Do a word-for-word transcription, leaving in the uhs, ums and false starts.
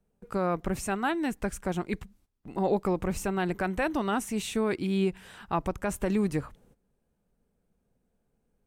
Профессиональный, так скажем, и околопрофессиональный контент, у нас еще и подкаст о людях.